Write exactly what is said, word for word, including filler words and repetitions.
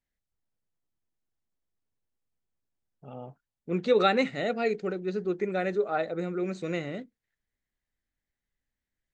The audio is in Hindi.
हाँ, उनके गाने हैं भाई थोड़े, जैसे दो तीन गाने जो आए अभी हम लोगों ने सुने हैं।